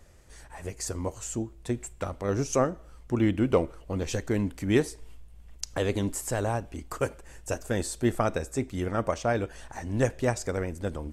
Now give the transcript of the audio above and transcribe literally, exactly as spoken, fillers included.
avec ce morceau. Tu sais, tu t'en prends juste un pour les deux. Donc, on a chacun une cuisse avec une petite salade. Puis écoute, ça te fait un souper fantastique. Puis il est vraiment pas cher, là, à neuf piastres quatre-vingt-dix-neuf. Donc,